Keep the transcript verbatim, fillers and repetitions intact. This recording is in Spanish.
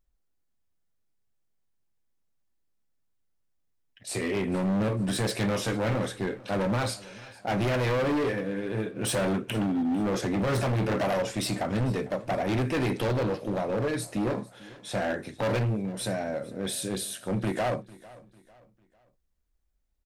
Sí, no, no, o sea, es que no sé, bueno, es que además a día de hoy, eh, o sea, l- los equipos están muy preparados físicamente pa- para irte de todos los jugadores, tío. O sea, que corren, o sea, es, es complicado.